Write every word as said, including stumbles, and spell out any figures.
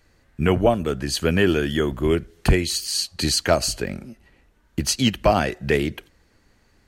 No wonder this vanilla yogurt tastes disgusting. Its eat-by date